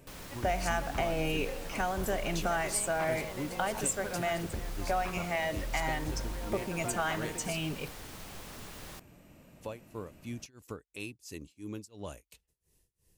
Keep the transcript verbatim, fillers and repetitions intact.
They have a calendar invite, so I just recommend going ahead and booking a time with the team. Fight for a future for apes and humans alike.